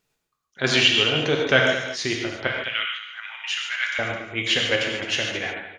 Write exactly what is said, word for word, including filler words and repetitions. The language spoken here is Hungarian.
Ezüstből öntöttek, szépen pettelők, nem mond is a veretem, mégsem becsülnek semmire.